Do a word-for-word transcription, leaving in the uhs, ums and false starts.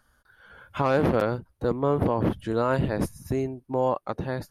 However, the month of July has seen more attacks